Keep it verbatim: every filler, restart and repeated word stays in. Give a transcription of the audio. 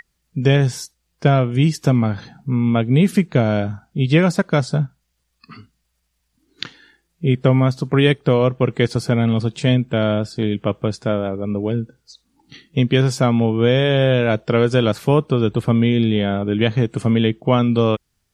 de esta vista mag- magnífica y llegas a casa y tomas tu proyector, porque estos eran los ochentas y el papá está dando vueltas, y empiezas a mover a través de las fotos de tu familia, del viaje de tu familia, y cuando